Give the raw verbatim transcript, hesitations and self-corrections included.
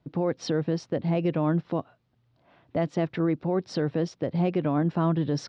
Report surfaced that Hagedorn fo- That's after reports surfaced that Hagedorn founded a